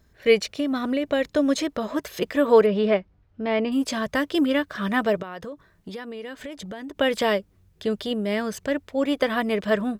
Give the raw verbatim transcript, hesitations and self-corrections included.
Fridge के मामले पर तो मुझे बहुत फ़िक्र हो रही है। मैं नहीं चाहता कि मेरा खाना बर्बाद हो या मेरा फ्रिज बंद पढ़ जाए, क्योंकि मैं उस पर पूरी तरह निर्भर हूँ।